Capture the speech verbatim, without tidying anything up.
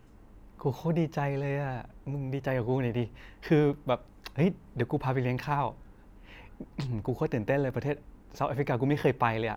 กูโคตรดีใจเลยอ่ะมึงดีใจกับกูหน่อยดิคือแบบเฮ้ยเดี๋ยวกูพาไปเลี้ยงข้าวกูโคตรตื่นเต้นเลยประเทศเซาท์แอฟริกากูไม่เคยไปเลยอ่ะ